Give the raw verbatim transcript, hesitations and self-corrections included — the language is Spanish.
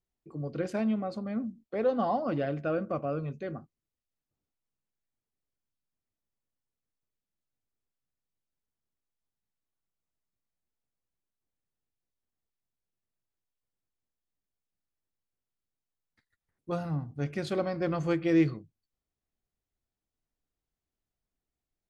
como tres años más o menos, pero no, ya él estaba empapado en el tema. Bueno, es que solamente no fue que dijo.